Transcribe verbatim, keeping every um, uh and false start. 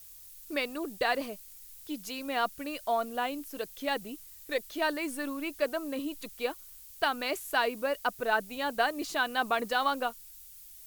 ਮੈਨੂੰ ਡਰ ਹੈ ਕੀ ਜੇ ਮੈਂ ਆਪਣੀ ਔਨਲਾਈਨ ਸੁਰੱਖਿਆ ਦੀ ਰੱਖਿਆ ਲਈ ਜ਼ਰੂਰੀ ਕਦਮ ਨਹੀਂ ਚੁੱਕਿਆ, ਤਾਂ ਮੈਂ ਸਾਈਬਰ ਅਪਰਾਧੀਆਂ ਦਾ ਨਿਸ਼ਾਨਾ ਬਣ ਜਾਵਾਂਗਾ।